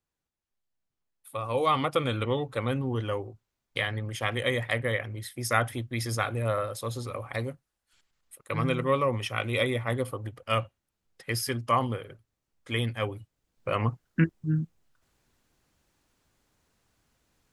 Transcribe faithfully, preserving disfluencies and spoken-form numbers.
فهو عامة الرو كمان، ولو يعني مش عليه أي حاجة، يعني في ساعات في بيسز عليها صوصز أو حاجة، فكمان مم. الرو لو مش عليه أي حاجة فبيبقى تحس الطعم بلين قوي، فاهمة؟ مم.